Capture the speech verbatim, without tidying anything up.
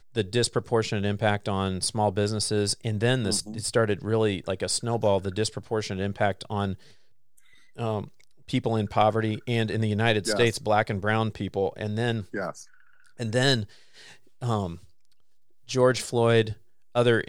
the disproportionate impact on small businesses, and then this mm-hmm. it started really like a snowball, the disproportionate impact on um, people in poverty, and in the United yes. States, black and brown people. And then, yes. and then um, George Floyd, other